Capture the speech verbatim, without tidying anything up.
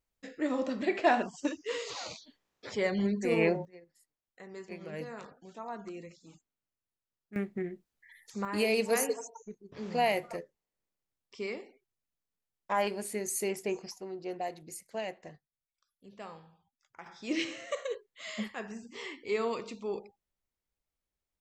pra voltar pra casa. Que é muito. Meu Deus, É mesmo que muita, gótico. muita ladeira aqui. Uhum. E aí Mas, mas. vocês de Hum, bicicleta? quê? Aí vocês, vocês têm costume de andar de bicicleta? Então, aqui. a bici- Eu, tipo,